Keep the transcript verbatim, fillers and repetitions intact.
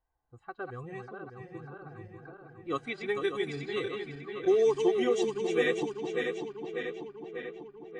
사자 명예훼손 이게 어떻게 진행되고 있는지 고 조비오 신부님의